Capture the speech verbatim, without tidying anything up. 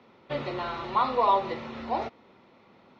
Mango omelette இருக்கும்.